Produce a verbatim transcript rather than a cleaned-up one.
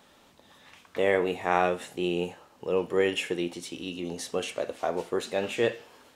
There we have the little bridge for the A T T E getting smushed by the five oh first gunship.